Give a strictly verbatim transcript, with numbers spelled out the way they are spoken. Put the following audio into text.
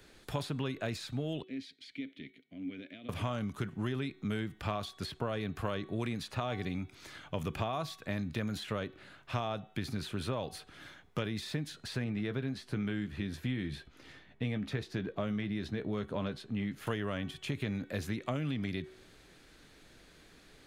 Possibly a small S sceptic on whether out of home could really move past the spray and pray audience targeting of the past and demonstrate hard business results. But he's since seen the evidence to move his views. Ingham tested oMedia's network on its new free-range chicken as the only media